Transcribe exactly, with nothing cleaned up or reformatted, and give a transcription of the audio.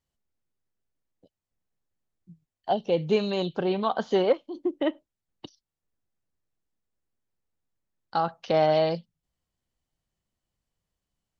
Ok, dimmi il primo, sì. Ok,